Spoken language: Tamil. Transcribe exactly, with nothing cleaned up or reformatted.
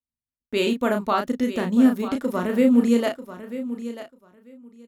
பேய் படம் பார்த்துட்டு தனியா வீட்டுக்கு வரவே முடியல வரவே முடியல வரவே முடியல